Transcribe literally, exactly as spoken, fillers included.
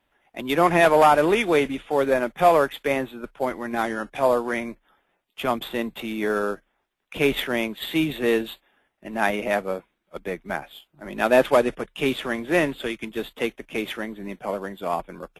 And you don't have a lot of leeway before that impeller expands to the point where now your impeller ring jumps into your case ring, seizes, and now you have a, a big mess. I mean, now that's why they put case rings in, so you can just take the case rings and the impeller rings off and replace